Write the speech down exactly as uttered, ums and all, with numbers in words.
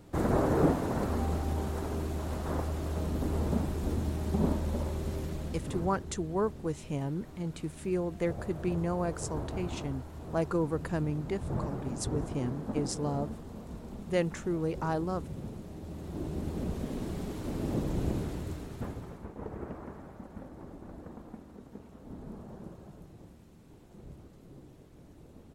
If to want to work with him and to feel there could be no exaltation like overcoming difficulties with him is love, then truly I love him.